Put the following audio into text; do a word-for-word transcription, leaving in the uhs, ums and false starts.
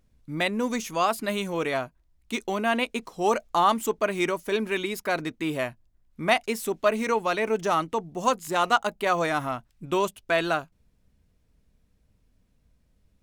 ਮੈਨੂੰ ਵਿਸ਼ਵਾਸ ਨਹੀਂ ਹੋ ਰਿਹਾ ਕਿ ਉਨ੍ਹਾਂ ਨੇ ਇੱਕ ਹੋਰ ਆਮ ਸੁਪਰਹੀਰੋ ਫ਼ਿਲਮ ਰਿਲੀਜ਼ ਕਰ ਦਿੱਤੀ ਹੈ। ਮੈਂ ਇਸ ਸੁਪਰਹੀਰੋ ਵਾਲੇ ਰੁਝਾਨ ਤੋਂ ਬਹੁਤ ਜ਼ਿਆਦਾ ਅੱਕਿਆ ਹੋਇਆ ਹਾਂ ਦੋਸਤ ਪਹਿਲਾ